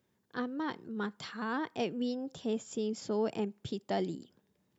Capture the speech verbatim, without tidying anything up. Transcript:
Ahmad Mattar Edwin Tessensohn and Peter Lee